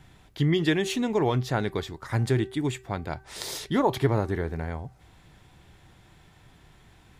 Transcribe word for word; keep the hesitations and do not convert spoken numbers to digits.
김민재는 쉬는 걸 원치 않을 것이고 간절히 뛰고 싶어한다. 이걸 어떻게 받아들여야 되나요?